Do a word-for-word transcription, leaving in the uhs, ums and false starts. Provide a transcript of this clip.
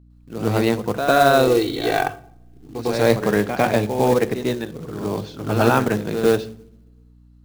los habían cortado y ya, vos sabés, por el, el cobre que tienen, los, los alambres, ¿no? Y todo eso.